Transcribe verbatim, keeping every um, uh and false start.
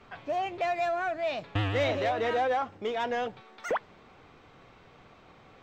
กินเร็วๆเอาสินี่เดี๋ยวเดี๋ยวเดี๋ยวมีอีกอันหนึ่ง